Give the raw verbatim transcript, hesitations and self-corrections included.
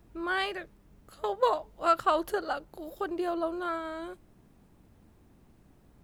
ไม่แต่เขาบอกว่าเขาจะรักกูคนเดียวแล้วนะ